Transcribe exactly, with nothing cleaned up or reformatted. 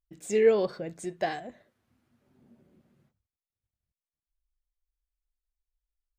鸡肉和鸡蛋。